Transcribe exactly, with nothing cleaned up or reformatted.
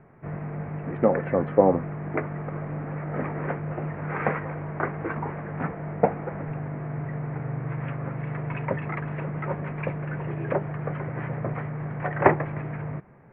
It's not a transformer.